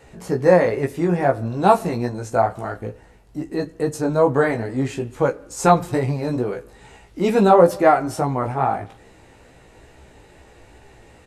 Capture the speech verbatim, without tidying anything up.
Today, if you have nothing in the stock market, it, it's a no-brainer. You should put something into it, even though it's gotten somewhat high.